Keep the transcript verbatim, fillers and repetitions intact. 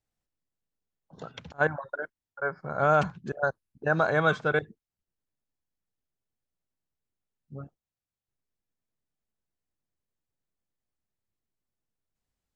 ايوه عارف، عارفها اه يا- ياما ياما اشتريت.